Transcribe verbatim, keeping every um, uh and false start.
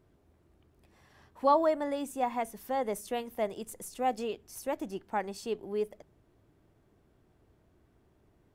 Huawei Malaysia has further strengthened its strategic partnership with